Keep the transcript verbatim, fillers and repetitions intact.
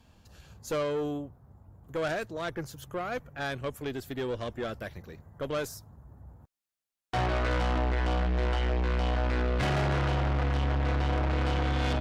So go ahead, like and subscribe, and hopefully this video will help you out technically. God bless.